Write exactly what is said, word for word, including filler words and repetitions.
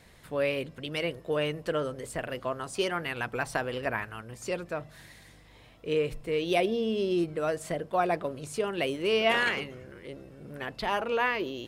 fue el primer encuentro donde se reconocieron en la Plaza Belgrano, ¿no es cierto? Este, y ahí lo acercó a la comisión la idea en, en una charla y